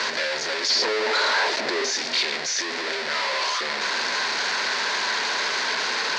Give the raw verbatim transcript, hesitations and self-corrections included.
As I spoke, Desi came sibling out.